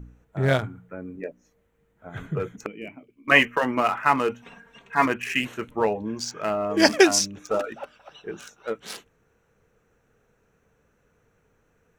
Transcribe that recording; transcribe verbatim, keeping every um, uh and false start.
um, yeah. then yes. Um, but uh, yeah, made from uh, hammered, hammered sheet of bronze. Um, yes. And uh, it's. Uh,